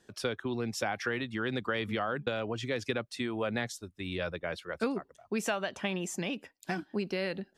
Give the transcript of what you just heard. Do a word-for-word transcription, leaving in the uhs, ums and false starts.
to Koolen saturated. You're in the graveyard. Uh, what'd you guys get up to uh, next that the uh, the guys forgot to Ooh, talk about? We saw that tiny snake. Oh, we did.